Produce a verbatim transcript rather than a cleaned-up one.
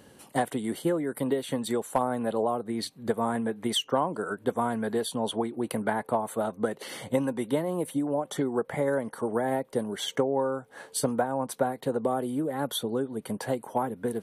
After you heal your conditions, you'll find that a lot of these divine, these stronger divine medicinals we, we can back off of. But in the beginning, if you want to repair and correct and restore some balance back to the body, you absolutely can take quite a bit of